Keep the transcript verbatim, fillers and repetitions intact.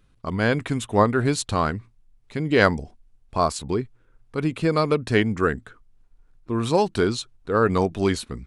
A man can squander his time, can gamble, possibly, but he cannot obtain drink. The result is there are no policemen.